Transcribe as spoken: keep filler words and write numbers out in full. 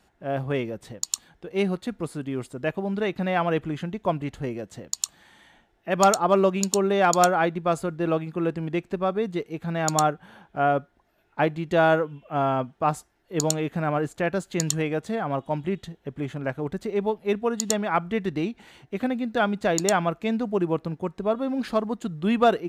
হয়ে গেছে। তো এই হচ্ছে প্রসিডিউরসটা। দেখো বন্ধুরা এখানে আমার অ্যাপ্লিকেশনটি কমপ্লিট হয়ে গেছে। এবার আবার লগ ইন করলে, আবার আইডি পাসওয়ার্ড দিয়ে লগ ইন করলে তুমি দেখতে পাবে যে এখানে আমার আইডিটার পাস এবং এখানে আমার স্ট্যাটাস চেঞ্জ হয়ে গেছে, আমার কমপ্লিট অ্যাপ্লিকেশন লেখা উঠেছে। এবং এরপরে যদি আমি আপডেট দেই, এখানে কিন্তু আমি চাইলে আমার কেন্দ্র পরিবর্তন করতে পারবো এবং সর্বোচ্চ দুইবার